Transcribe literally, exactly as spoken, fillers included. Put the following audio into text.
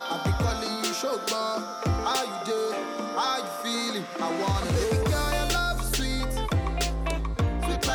I be calling you sugar. How you doing? How you feeling? I wanna know. Baby girl, your love is sweet.